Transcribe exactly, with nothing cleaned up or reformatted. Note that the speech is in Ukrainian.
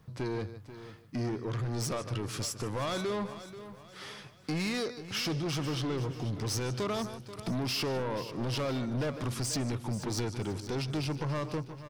і організатори фестивалю, і, що дуже важливо, композитора, тому що, на жаль, непрофесійних композиторів теж дуже багато.